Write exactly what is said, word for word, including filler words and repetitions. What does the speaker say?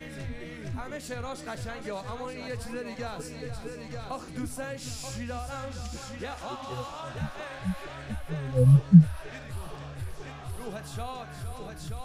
همه شعراش قشنگه اما این یه چیز دیگه است. آخ دوستش دارم یه روحت شاد روحت شاد